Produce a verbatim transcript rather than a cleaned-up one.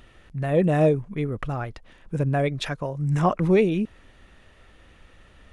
"No, no," we replied, with a knowing chuckle, "not we."